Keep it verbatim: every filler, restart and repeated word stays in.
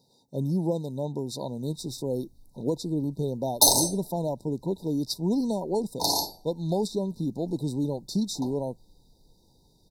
and you run the numbers on an interest rate and what you're going to be paying back, you're going to find out pretty quickly it's really not worth it. But most young people, because we don't teach you, and our